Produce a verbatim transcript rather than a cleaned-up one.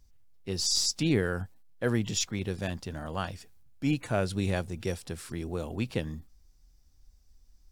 is steer every discrete event in our life, because we have the gift of free will. We can